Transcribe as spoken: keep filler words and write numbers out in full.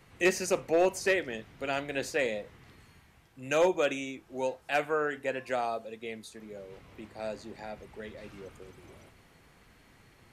This is a bold statement, but I'm going to say it. Nobody will ever get a job at a game studio because you have a great idea for a video.